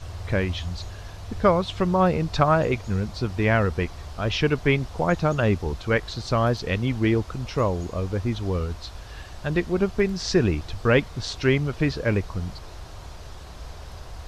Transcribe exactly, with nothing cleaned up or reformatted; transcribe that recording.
occasions, because from my entire ignorance of the Arabic I should have been quite unable to exercise any real control over his words, and it would have been silly to break the stream of his eloquence